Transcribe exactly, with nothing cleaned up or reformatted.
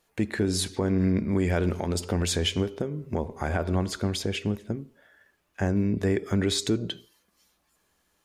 Because when we had an honest conversation with them, well, I had an honest conversation with them, and they understood